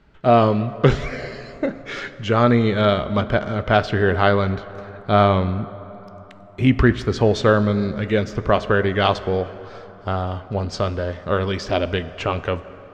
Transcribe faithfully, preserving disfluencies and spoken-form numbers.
Um, Johnny, uh, my pa- our pastor here at Highland, um, he preached this whole sermon against the prosperity gospel uh, one Sunday, or at least had a big chunk of